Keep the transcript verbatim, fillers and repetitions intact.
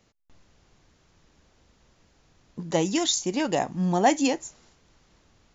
даешь серега молодец